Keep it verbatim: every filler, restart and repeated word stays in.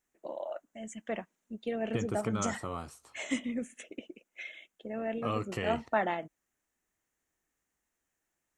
Oh, me desespera y quiero ver Sientes que resultados no ya. das abasto. Sí, quiero ver los Ok, resultados para